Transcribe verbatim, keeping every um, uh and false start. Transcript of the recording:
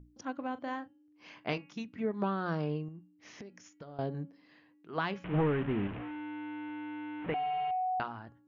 talk about that. And keep your mind fixed on life worthy. Thank God.